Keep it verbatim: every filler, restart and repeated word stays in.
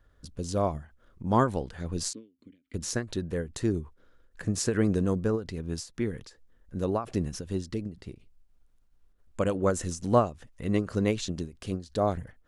was bizarre, marveled how his soul could have consented thereto, considering the nobility of his spirit and the loftiness of his dignity. But it was his love and inclination to the king's daughter